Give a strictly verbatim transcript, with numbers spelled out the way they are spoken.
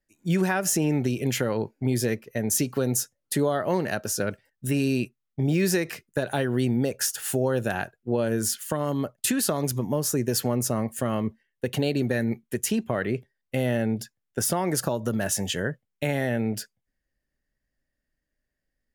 you have seen the intro music and sequence to our own episode. The music that I remixed for that was from two songs, but mostly this one song from the Canadian band The Tea Party. And the song is called The Messenger. And